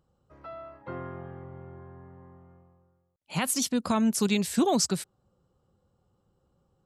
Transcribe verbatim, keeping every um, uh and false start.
Herzlich willkommen zu den Führungsgef-